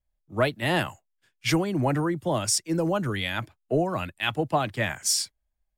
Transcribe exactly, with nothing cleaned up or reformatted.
right now. Join Wondery Plus in the Wondery app or on Apple Podcasts.